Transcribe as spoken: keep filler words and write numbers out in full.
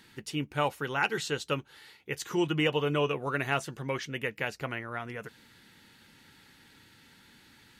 the Team Pelfrey ladder system, it's cool to be able to know that we're going to have some promotion to get guys coming around the other.